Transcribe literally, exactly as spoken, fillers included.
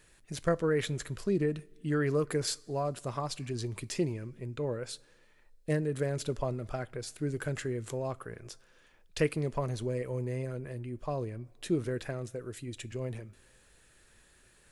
His preparations completed, Eurylochus lodged the hostages in Cutinium, in Doris, and advanced upon Naupactus through the country of the Locrians, taking upon his way Oeneon and Eupalium, two of their towns that refused to join him.